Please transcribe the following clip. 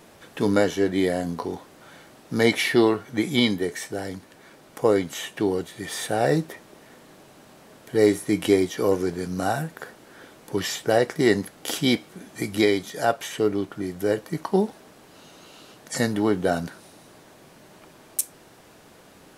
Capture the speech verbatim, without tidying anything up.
to measure the angle. Make sure the index line points towards the side. Place the gauge over the mark, push slightly and keep the gauge absolutely vertical, and we're done.